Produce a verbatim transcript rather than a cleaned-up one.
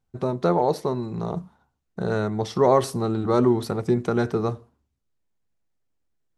انت متابع اصلا آه، مشروع ارسنال اللي بقاله سنتين تلاتة ده؟